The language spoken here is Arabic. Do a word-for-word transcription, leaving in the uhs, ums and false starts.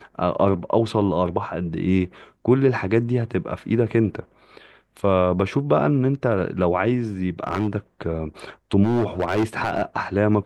أرب- اوصل لارباح قد ايه. كل الحاجات دي هتبقى في ايدك انت. فبشوف بقى ان انت لو عايز يبقى عندك آه، طموح وعايز تحقق احلامك